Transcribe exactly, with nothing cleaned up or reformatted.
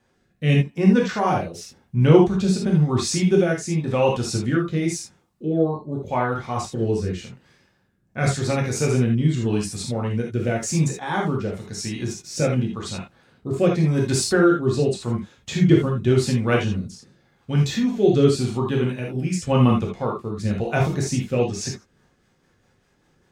And in the trials, no participant who received the vaccine developed a severe case or required hospitalization. AstraZeneca says in a news release this morning that the vaccine's average efficacy is seventy percent, reflecting the disparate results from two different dosing regimens. When two full doses were given at least one month apart, for example, efficacy fell to six.